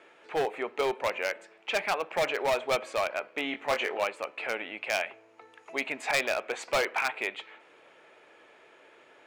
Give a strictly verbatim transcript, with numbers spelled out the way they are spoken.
support for your build project, check out the ProjectWise website at b project wise dot co dot u k. We can tailor a bespoke package